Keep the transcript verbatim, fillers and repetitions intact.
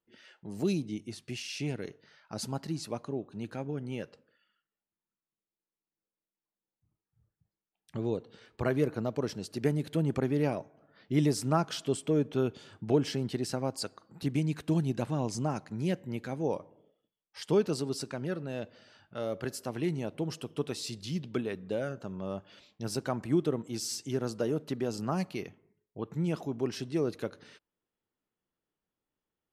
Выйди из пещеры, осмотрись вокруг, никого нет. Вот, проверка на прочность. Тебя никто не проверял. Или знак, что стоит больше интересоваться. Тебе никто не давал знак. Нет никого. Что это за высокомерное э, представление о том, что кто-то сидит, блядь, да, там, э, за компьютером и, и раздает тебе знаки? Вот нехуй больше делать, как